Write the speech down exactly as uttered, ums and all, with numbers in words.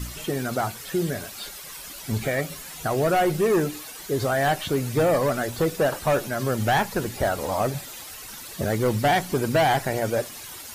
in about two minutes. Okay? Now what I do is I actually go and I take that part number and back to the catalog, and I go back to the back. I have that